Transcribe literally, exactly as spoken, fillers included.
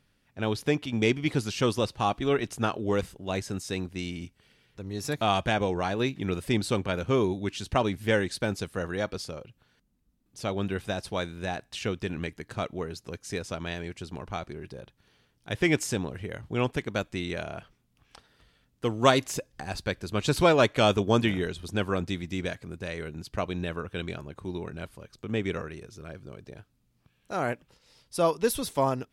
And I was thinking maybe because the show's less popular, it's not worth licensing the the music, uh, Bab O'Reilly, you know, the theme song by The Who, which is probably very expensive for every episode. So I wonder if that's why that show didn't make the cut, whereas like C S I Miami, which is more popular, did. I think it's similar here. We don't think about the uh, the rights aspect as much. That's why like uh, The Wonder Years was never on D V D back in the day, and it's probably never going to be on like Hulu or Netflix. But maybe it already is, and I have no idea. All right. So this was fun.